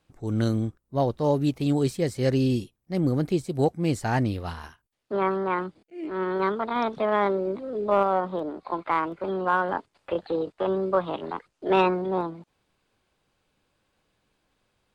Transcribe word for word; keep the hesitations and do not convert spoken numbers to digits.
ผู้หนึ่งเว้าต่อวิทยุเอเชียเสรีในมื้อวันที่สิบหกเมษายนนี้ว่ายังยังอืมยังบ่ได้แต่ว่าบ่เห็นโครงการเพิ่นเว้าแล้วคือสิเป็นบ่เห็นละแม่นๆ